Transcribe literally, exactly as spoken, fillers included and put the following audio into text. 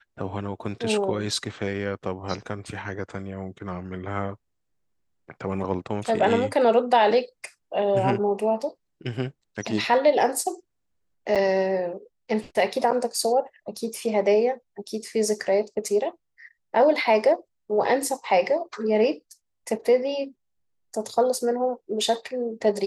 طب أنا ما كنتش مم. كويس كفاية؟ طب هل كان في حاجة تانية ممكن أعملها؟ طب أنا غلطان في طيب أنا إيه؟ ممكن أرد عليك آه على مهم. الموضوع ده. مهم. أكيد. الحل الأنسب، آه أنت أكيد عندك صور، أكيد في هدايا، أكيد في ذكريات كتيرة. أول حاجة وأنسب حاجة، يا ريت تبتدي تتخلص منهم بشكل تدريجي.